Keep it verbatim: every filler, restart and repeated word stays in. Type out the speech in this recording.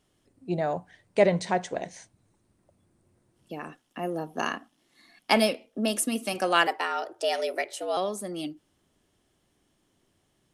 you know, get in touch with. Yeah, I love that. And it makes me think a lot about daily rituals and the